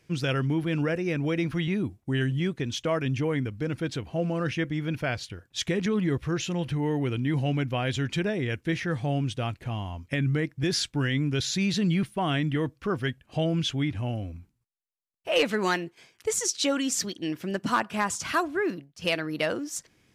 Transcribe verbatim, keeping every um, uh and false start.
that are move-in ready and waiting for you, where you can start enjoying the benefits of homeownership even faster. Schedule your personal tour with a new home advisor today at Fisher Homes dot com and make this spring the season you find your perfect home sweet home. Hey everyone, this is Jodie Sweetin from the podcast How Rude, Tanneritos.